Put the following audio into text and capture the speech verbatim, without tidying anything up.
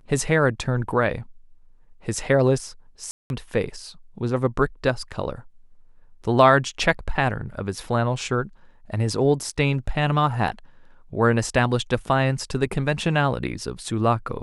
His hair had turned gray. His hairless, seamed face was of a brick dust color. The large check pattern of his flannel shirt and his old stained Panama hat were an established defiance to the conventionalities of Sulaco.